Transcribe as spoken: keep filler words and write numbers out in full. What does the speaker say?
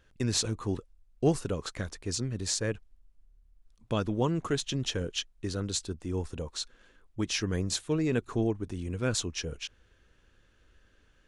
In the so-called Orthodox Catechism, it is said, "By the one Christian Church is understood the Orthodox, which remains fully in accord with the universal Church."